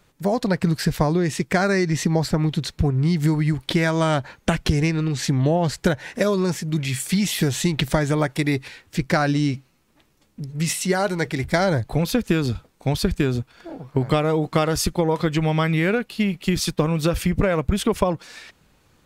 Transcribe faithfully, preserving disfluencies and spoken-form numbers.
Volta naquilo que você falou, esse cara ele se mostra muito disponível e o que ela tá querendo não se mostra. É o lance do difícil, assim, que faz ela querer ficar ali viciada naquele cara? Com certeza, com certeza. Porra. O cara, o cara se coloca de uma maneira que, que se torna um desafio pra ela. Por isso que eu falo,